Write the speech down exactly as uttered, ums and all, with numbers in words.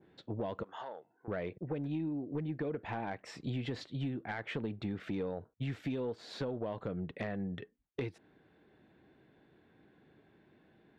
welcome home, right? When you when you go to PAX, you just you actually do feel you feel so welcomed, and it's